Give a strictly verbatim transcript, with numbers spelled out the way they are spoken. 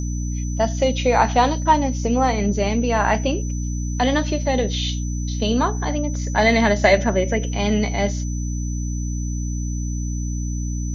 That's so true. I found it kind of similar in Zambia. I think, I don't know if you've heard of Sh- Shima. I think it's, I don't know how to say it probably. It's like N S